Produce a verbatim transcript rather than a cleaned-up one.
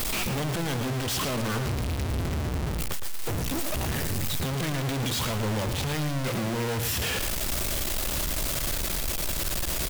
one thing I did discover, one thing I did discover while playing with